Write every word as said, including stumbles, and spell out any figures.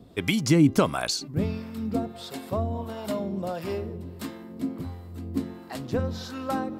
D J Thomas. Raindrops are falling on my head, and just like